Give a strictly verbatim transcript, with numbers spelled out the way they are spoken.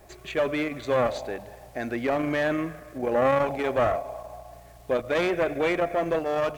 shall be exhausted, and the young men will all give up. But they that wait upon the Lord